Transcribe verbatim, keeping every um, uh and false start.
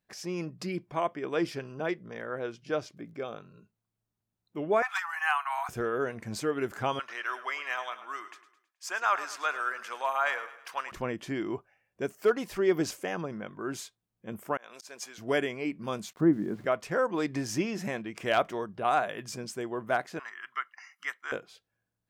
vaccine depopulation nightmare has just begun. The widely renowned author and conservative commentator Wayne Allen Root sent out his letter in July of twenty twenty-two that thirty-three of his family members and friends since his wedding eight months previous got terribly disease-handicapped or died since they were vaccinated. But get this,